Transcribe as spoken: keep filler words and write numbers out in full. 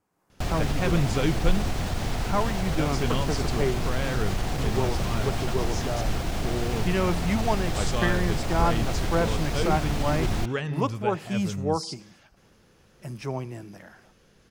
The heavens open. How are you doing in answer to a prayer of the will, with the will of God? You know, if you want to experience God in a fresh and exciting way, look where He's working and join in there.